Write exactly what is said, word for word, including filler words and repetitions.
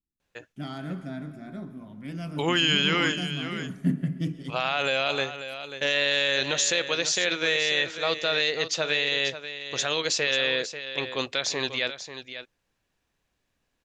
Eh, Claro, claro, claro. Hombre, la Uy, respuesta son uy, uy, trompetas, uy, Mario. uy. Vale, vale. Vale, vale. Eh, no sé, Eh, puede no ser sé, puede de ser flauta de de hecha flauta de hecha de, pues de, algo que pues algo que se se encontrase en el día. encontrase en el día.